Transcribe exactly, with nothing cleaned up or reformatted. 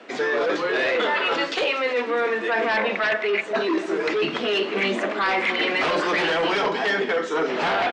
Daddy just came in the room and sung happy birthday to me with some big cake and he surprised me and then I was looking at Will.